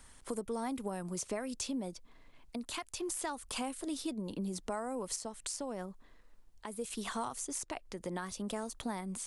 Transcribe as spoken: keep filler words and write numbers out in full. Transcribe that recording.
for the blindworm was very timid, and kept himself carefully hidden in his burrow of soft soil, as if he half suspected the nightingale's plans.